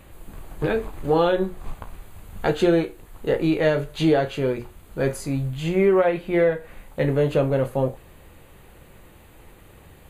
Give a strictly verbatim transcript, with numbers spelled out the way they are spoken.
One, actually, yeah, E, F, G actually. Let's see, G right here, and eventually I'm gonna form.